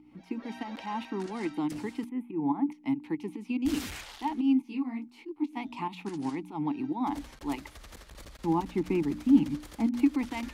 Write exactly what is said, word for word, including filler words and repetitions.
two percent cash rewards on purchases you want and purchases you need. That means you earn two percent cash rewards on what you want, like to watch your favorite team, and two percent